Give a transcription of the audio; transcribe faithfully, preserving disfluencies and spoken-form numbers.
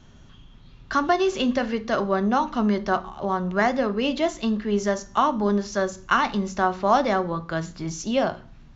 Companies interviewed were non-committal on whether wages increases or bonuses are in store for their workers this year.